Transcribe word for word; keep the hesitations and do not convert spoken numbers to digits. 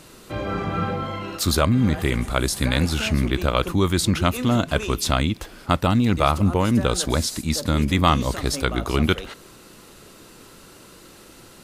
Zusammen mit dem palästinensischen Literaturwissenschaftler Edward Said hat Daniel Barenboim das West Eastern Divan Orchester gegründet